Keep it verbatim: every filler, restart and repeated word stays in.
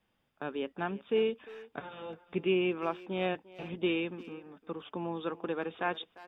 Vietnamci, kdy vlastně tehdy v průzkumu z roku devadesát